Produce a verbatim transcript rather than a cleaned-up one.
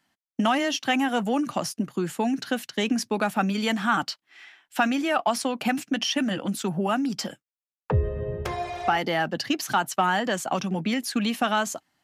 Neue, strengere Wohnkostenprüfung trifft Regensburger Familien hart. Familie Osso kämpft mit Schimmel und zu hoher Miete. Bei der Betriebsratswahl des Automobilzulieferers